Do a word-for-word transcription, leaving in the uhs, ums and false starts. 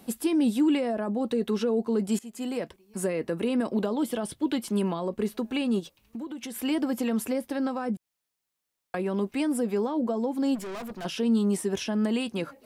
С теми Юлия работает уже около десяти лет. За это время удалось распутать немало преступлений. Будучи следователем следственного отдела, району Пенза вела уголовные дела в отношении несовершеннолетних.